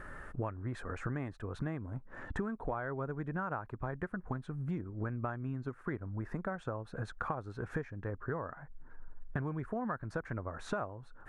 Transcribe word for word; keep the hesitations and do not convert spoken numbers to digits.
One resource remains to us, namely, to inquire whether we do not occupy different points of view when by means of freedom we think ourselves as causes efficient a priori, and when we form our conception of ourselves,